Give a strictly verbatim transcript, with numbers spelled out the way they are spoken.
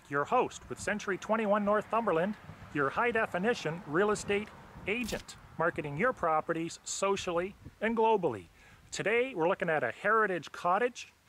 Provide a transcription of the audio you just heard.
your host with Century twenty-one Northumberland, your high-definition real estate agent, marketing your properties socially and globally. Today we're looking at a heritage cottage